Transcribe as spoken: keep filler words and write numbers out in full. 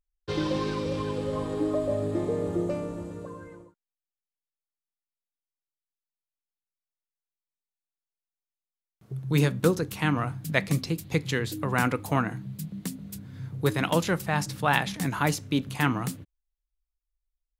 We have built a camera that can take pictures around a corner. With an ultra-fast flash and high-speed camera,